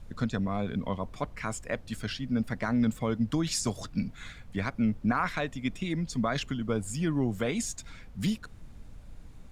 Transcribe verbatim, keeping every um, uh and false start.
Ihr könnt ja mal in eurer Podcast-App die verschiedenen vergangenen Folgen durchsuchten. Wir hatten nachhaltige Themen, zum Beispiel über Zero Waste. Wie